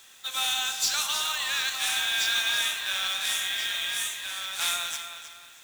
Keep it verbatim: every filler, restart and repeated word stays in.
بچه های